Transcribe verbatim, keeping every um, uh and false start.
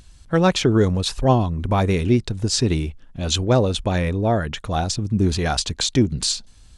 Her lecture room was thronged by the elite of the city, as well as by a large class of enthusiastic students.